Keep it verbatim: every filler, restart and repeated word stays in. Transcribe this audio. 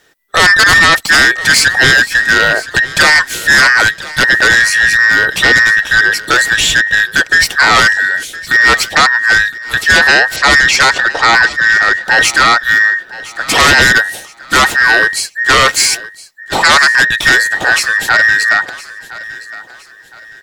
I'm gonna have to disagree with you there. I don't feel like the guys using their television as we should be at this time. And that's probably, if you have time yourself in the comments, I'll start you. Time later, death notes, guts. It's not a good case, the person in front of me is not.